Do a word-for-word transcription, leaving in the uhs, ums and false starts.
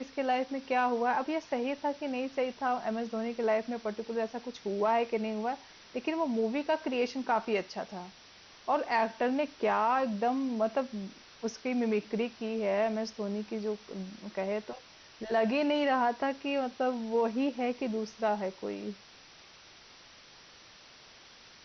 इसके लाइफ में क्या हुआ, अब ये सही था कि नहीं सही था, एम एस धोनी की लाइफ में पर्टिकुलर ऐसा कुछ हुआ है कि नहीं हुआ, लेकिन वो मूवी का क्रिएशन काफ़ी अच्छा था। और एक्टर ने क्या एकदम मतलब उसकी मिमिक्री की है एम एस धोनी की, जो कहे तो लग ही नहीं रहा था कि मतलब वही है कि दूसरा है कोई।